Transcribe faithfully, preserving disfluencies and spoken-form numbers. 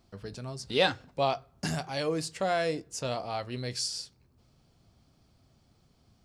originals. Yeah. But I always try to uh, remix